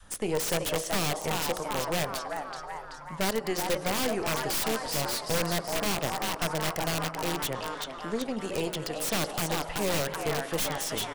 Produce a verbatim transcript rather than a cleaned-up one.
the essential thought in typical rent, that it is the value of the surplus or net product of an economic agent, leaving the agent itself unimpaired in efficiency.